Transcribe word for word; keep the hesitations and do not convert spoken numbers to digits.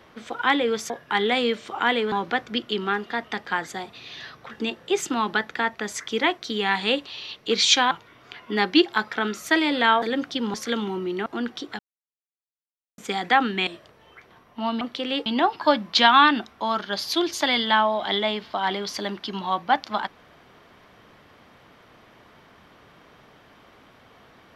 मोहब्बत भी ईमान का तकाज़ा है। ने इस मोहब्बत का तज़किरा किया है। इरशाद, नबी अकरम सल्लल्लाहु अलैहि वसल्लम की मुस्लिम मोमिनों उनकी ज़्यादा मैं मोमिनों के लिए मोमिनों को जान और रसूल सल्लल्लाहु अलैहि वसल्लम की मोहब्बत व